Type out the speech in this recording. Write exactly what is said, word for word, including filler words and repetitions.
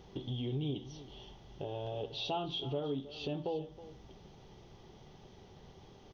you need. Uh, sounds very simple,